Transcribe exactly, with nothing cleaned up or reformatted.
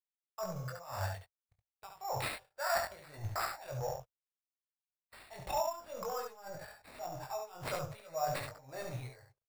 of God. Now, folks, that is incredible. And Paul isn't going on some, out on some theological limb here.